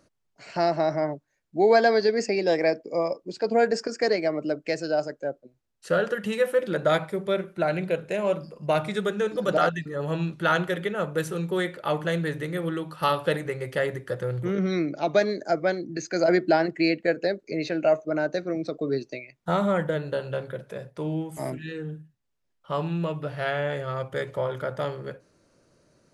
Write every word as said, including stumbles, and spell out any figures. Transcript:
हाँ हाँ हाँ, वो वाला मुझे भी सही लग रहा है। तो, अ, उसका थोड़ा डिस्कस करेगा, मतलब कैसे जा सकते हैं अपन। चल तो ठीक है, फिर लद्दाख के ऊपर प्लानिंग करते हैं, और बाकी जो बंदे हैं, उनको बता लद्दाख। देंगे हम हम प्लान करके ना, बस उनको एक आउटलाइन भेज देंगे, वो लोग हाँ कर ही देंगे, क्या ही दिक्कत है उनको। हम्म हम्म अपन अपन डिस्कस अभी, प्लान क्रिएट करते हैं, इनिशियल ड्राफ्ट बनाते हैं, फिर उन सबको भेज देंगे। हाँ हाँ, डन डन डन करते हैं तो हाँ। फिर। हम अब हैं यहाँ पे कोलकाता में।